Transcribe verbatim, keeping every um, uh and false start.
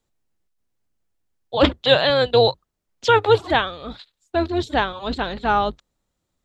我觉得我最不想最不想，我想一下哦，